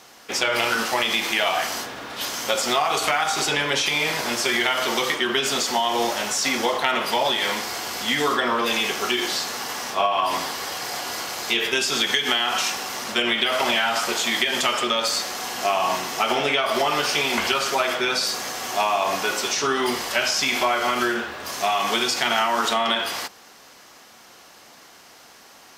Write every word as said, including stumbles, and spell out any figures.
seven hundred twenty D P I. That's not as fast as a new machine, and so you have to look at your business model and see what kind of volume you are going to really need to produce. Um, if this is a good match, then we definitely ask that you get in touch with us. Um, I've only got one machine just like this um, that's a true S C five hundred um, with this kind of hours on it.